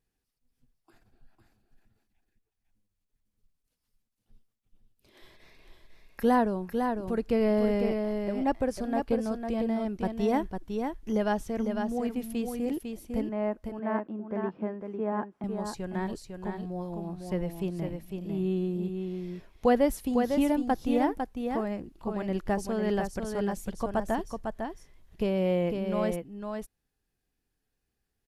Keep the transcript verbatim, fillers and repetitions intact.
Claro, claro, porque, porque una persona, una persona que no tiene, que no empatía, tiene empatía, le va a ser, le va a muy, ser difícil muy difícil tener, tener una, una inteligencia emocional, emocional como, como se define. Se define. Y puedes fingir, puedes fingir empatía, empatía como, en, como en el caso, en el de, las caso de las personas psicópatas, psicópatas que, que no es... No es